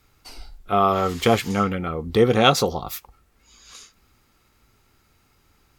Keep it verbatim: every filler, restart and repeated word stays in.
Uh, Josh, no, no, no. David Hasselhoff.